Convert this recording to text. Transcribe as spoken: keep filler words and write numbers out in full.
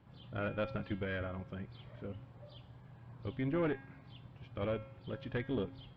Uh, that's not too bad, I don't think. So, hope you enjoyed it. Just thought I'd let you take a look.